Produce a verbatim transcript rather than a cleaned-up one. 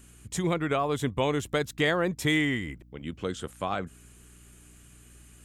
two hundred dollars in bonus bets guaranteed when you place a five